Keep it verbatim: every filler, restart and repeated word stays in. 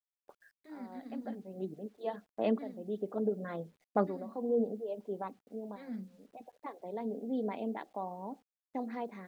Ờ, Ừm, ừm, em ừm. cần phải nghỉ bên kia và em cần Ừm. phải đi cái con đường này. Mặc dù nó Ừm. không như những gì em kỳ vọng, nhưng mà Ừm. em vẫn cảm thấy là những gì mà em đã có trong hai tháng